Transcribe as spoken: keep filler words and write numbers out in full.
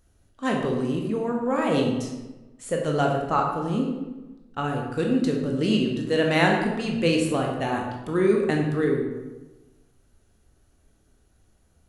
"I believe you're right," said the lover thoughtfully. "I couldn't have believed that a man could be base like that, through and through."